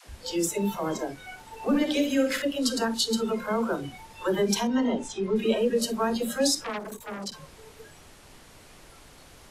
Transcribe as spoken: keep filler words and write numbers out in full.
Using fodder. We will give you a quick introduction to the program. Within ten minutes, you will be able to write your first part of fodder.